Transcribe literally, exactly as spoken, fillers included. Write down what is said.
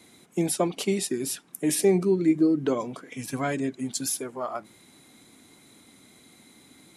In some cases, a single legal dong is divided into several administrative units.